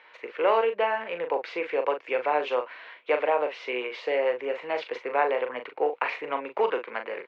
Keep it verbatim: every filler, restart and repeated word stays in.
στη Φλόριντα. Είναι υποψήφιο, από ό,τι διαβάζω, για βράβευση σε διεθνές φεστιβάλ ερευνητικού αστυνομικού ντοκιμαντέρ